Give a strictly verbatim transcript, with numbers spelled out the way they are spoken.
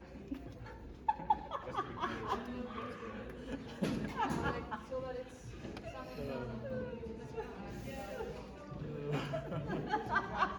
So that it's something